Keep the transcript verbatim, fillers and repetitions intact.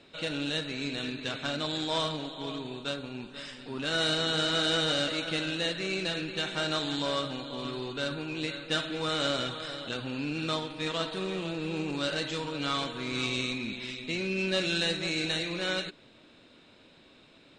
الذين امتحن الله قلوبهم أولئك الذين امتحن الله قلوبهم للتقوى لهم مغفرة وأجر عظيم إن الذين ينادون